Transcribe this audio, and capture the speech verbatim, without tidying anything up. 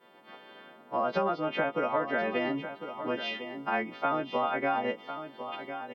Well, I told myself to try to put a hard drive in, which I finally bought. I got it.